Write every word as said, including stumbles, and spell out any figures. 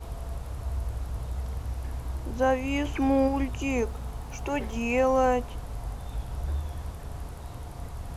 завис мультик что делать